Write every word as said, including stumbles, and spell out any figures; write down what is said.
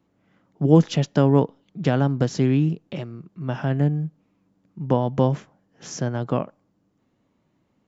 Worcester Road Jalan Berseri and Maghain Aboth Synagogue